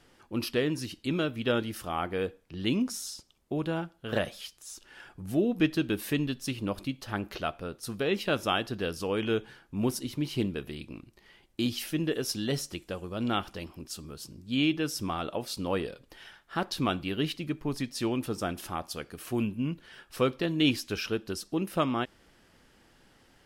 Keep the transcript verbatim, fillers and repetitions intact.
und stellen sich immer wieder die Frage, links oder rechts? Wo bitte befindet sich noch die Tankklappe? Zu welcher Seite der Säule muss ich mich hinbewegen? Ich finde es lästig, darüber nachdenken zu müssen. Jedes Mal aufs Neue. Hat man die richtige Position für sein Fahrzeug gefunden, folgt der nächste Schritt des unvermeidlichen